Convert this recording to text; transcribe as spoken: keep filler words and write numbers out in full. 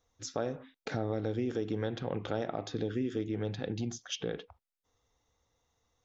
zwei Kavallerieregimenter und drei Artillerieregimenter in Dienst gestellt.